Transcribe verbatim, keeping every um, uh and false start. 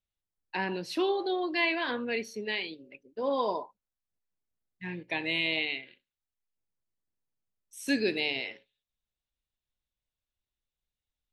あの、衝動買いはあんまりしないんだけど、なんかね、すぐね、